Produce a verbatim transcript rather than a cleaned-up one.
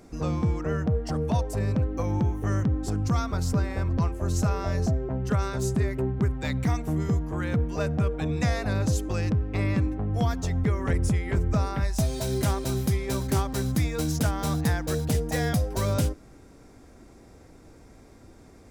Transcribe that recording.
Loader, Travolting over, so try my slam on for size. Drive stick with that kung fu grip, let the banana split and watch it go right to your thighs. Copperfield, Copperfield style, abracadabra.